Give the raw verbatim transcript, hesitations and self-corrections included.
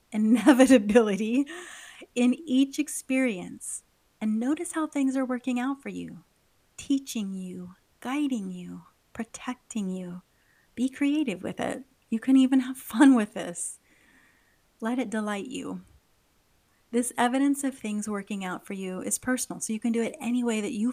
inevitability in each experience and notice how things are working out for you, teaching you, guiding you, protecting you. Be creative with it. You can even have fun with this. Let it delight you. This evidence of things working out for you is personal, so you can do it any way that you